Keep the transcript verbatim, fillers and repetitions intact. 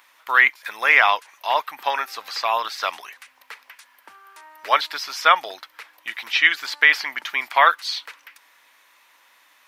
separate, and lay out all components of a solid assembly. Once disassembled, you can choose the spacing between parts,